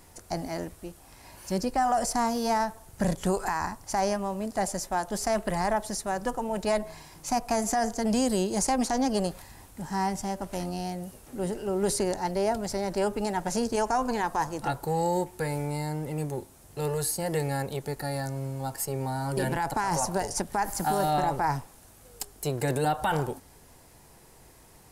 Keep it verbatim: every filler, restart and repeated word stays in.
N L P. Jadi kalau saya berdoa, saya meminta sesuatu, saya berharap sesuatu, kemudian saya cancel sendiri, ya saya misalnya gini, Tuhan saya kepengen lulus, lulus Anda ya, misalnya Deo pengen apa sih? Deo kamu pengen apa gitu? Aku pengen ini Bu, lulusnya dengan I P K yang maksimal dan berapa? Tepat waktu. Cepat sebut uh, berapa? tiga puluh delapan Bu.